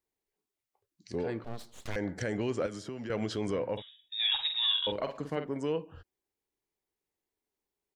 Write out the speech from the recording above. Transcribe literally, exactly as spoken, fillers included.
So, kein groß. Kein, kein groß, also schon, wir haben uns schon so oft auch abgefuckt und so.